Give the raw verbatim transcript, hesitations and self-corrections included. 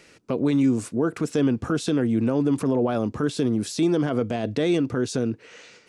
But when you've worked with them in person or you know them for a little while in person and you've seen them have a bad day in person,